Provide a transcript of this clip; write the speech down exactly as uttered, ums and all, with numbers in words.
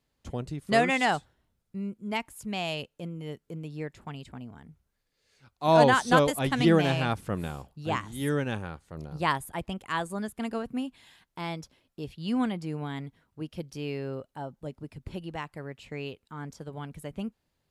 twenty-first? No, no, no. N- next May in the in the year twenty twenty-one. Oh, oh not, so not this a year May. and a half from now. Yes. A year and a half from now. Yes. I think Aslan is going to go with me. And if you want to do one, we could do, a, like, we could piggyback a retreat onto the one. Because I think